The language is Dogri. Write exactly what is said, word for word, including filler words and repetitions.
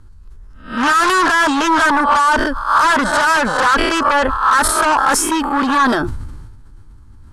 न्याणा दा लिंग अनुपात हर चार डाके पर अठ सौ अस्सी कुड़ियां न।